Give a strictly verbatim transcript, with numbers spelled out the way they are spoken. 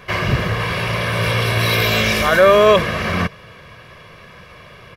Aduh.